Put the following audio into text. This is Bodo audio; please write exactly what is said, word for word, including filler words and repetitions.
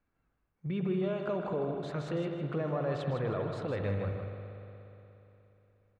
बिबैया गावखौ सासे ग्लैमरास मडेलाव सोलायदोंमोन।